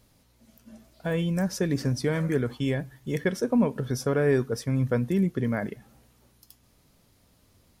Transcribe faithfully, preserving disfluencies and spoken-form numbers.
Aína se licenció en Biología y ejerce como profesora de educación infantil y primaria.